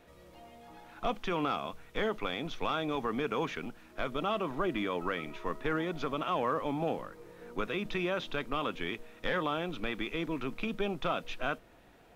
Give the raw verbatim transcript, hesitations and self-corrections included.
Up till now, airplanes flying over mid-ocean have been out of radio range for periods of an hour or more. With A T S technology, airlines may be able to keep in touch at